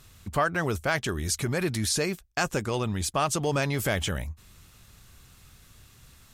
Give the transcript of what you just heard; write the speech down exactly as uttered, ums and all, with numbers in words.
Partner with factories committed to safe, ethical, and responsible manufacturing.